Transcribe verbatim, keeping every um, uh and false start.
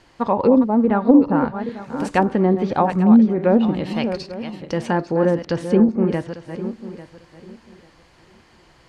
doch auch irgendwann wieder runter. Das Ganze nennt sich auch Mean Reversion Effekt. Deshalb wurde das Sinken der